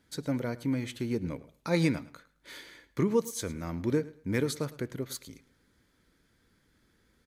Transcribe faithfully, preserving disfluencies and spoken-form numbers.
se tam vrátíme ještě jednou. A jinak. Průvodcem nám bude Miroslav Petrovský.